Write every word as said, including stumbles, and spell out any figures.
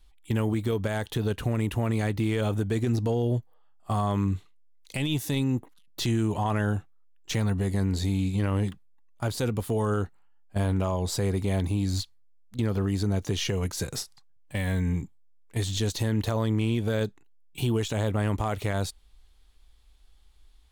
You know, we go back to the twenty twenty idea of the Biggins Bowl. Um, anything to honor Chandler Biggins. He, you know, he, I've said it before and I'll say it again. He's, you know, the reason that this show exists. And it's just him telling me that he wished I had my own podcast.